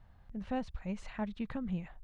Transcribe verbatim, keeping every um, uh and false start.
In the first place, how did you come here?